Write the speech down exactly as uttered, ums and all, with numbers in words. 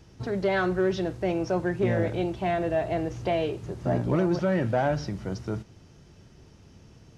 down version of things over here yeah. in Canada and the States. It's like, well, it was know, very embarrassing for us. The